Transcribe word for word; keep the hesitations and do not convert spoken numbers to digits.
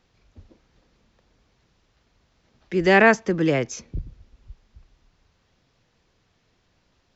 пидарас ты блядь